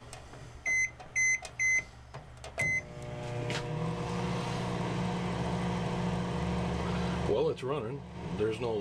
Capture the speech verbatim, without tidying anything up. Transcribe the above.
Well, it's running. There's no